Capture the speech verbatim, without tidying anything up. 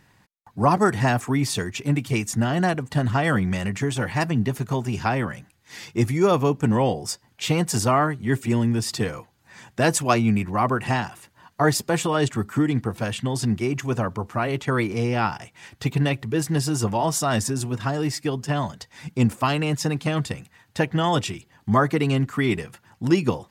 Robert Half research indicates nine out of ten hiring managers are having difficulty hiring. If you have open roles, chances are you're feeling this too. That's why you need Robert Half. Our specialized recruiting professionals engage with our proprietary A I to connect businesses of all sizes with highly skilled talent in finance and accounting, technology, marketing and creative, legal,